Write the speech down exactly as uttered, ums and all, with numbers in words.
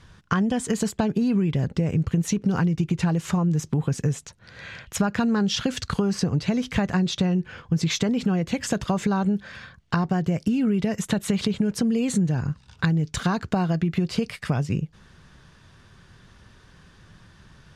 Anders ist es beim E-Reader, der im Prinzip nur eine digitale Form des Buches ist. Zwar kann man Schriftgröße und Helligkeit einstellen und sich ständig neue Texte draufladen, aber der E-Reader ist tatsächlich nur zum Lesen da. Eine tragbare Bibliothek quasi.